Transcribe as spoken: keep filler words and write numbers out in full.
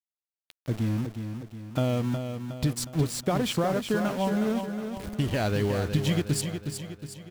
Again, again, again. Um, um did was Scottish Rite up there not long ago? Yeah, they were. Did you get this? You get this? You get this?